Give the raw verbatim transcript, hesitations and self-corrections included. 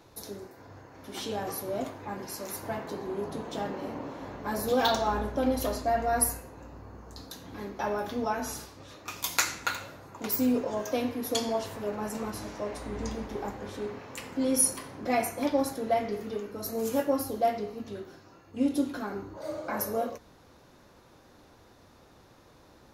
to, to share as well, and subscribe to the YouTube channel as well. Our returning subscribers and our viewers, we see you all. Thank you so much for your maximum support. We really do appreciate. Please guys, help us to like the video, because when you help us to like the video, YouTube can as well